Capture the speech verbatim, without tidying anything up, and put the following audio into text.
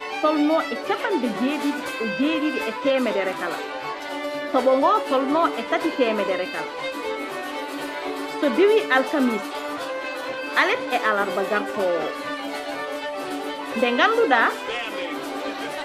tolno e capanɗe jeeɗiɗi e jeeɗiɗi e temedere kala toɓo ngo tolno e tati temedere kala so diwi alkamis alet e alarba gartowo nde ganduɗa